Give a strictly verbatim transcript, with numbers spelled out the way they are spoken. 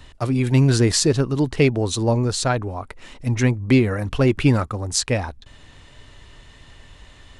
Of evenings they sit at little tables along the sidewalk and drink beer and play pinochle and scat.